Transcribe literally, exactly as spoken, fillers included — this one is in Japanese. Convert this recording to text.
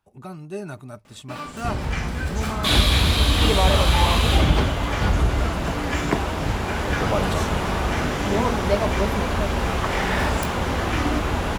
がんで亡くなってしまったそのまま내가 무엇을